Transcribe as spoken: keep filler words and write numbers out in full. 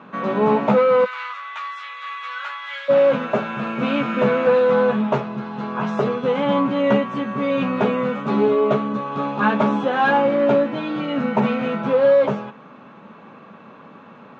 Oh, keep it real. I surrender to bring you fear. I desire that you be praised.